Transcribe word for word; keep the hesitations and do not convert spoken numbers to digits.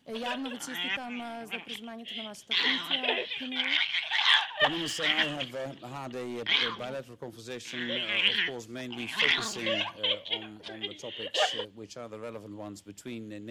Явно ви честитам за признанието на вашата функция, Премиер. Prime Minister, I have uh, had a, a bilateral conversation, uh, of course, mainly focusing uh, on, on the topics uh, which are the relevant ones between uh,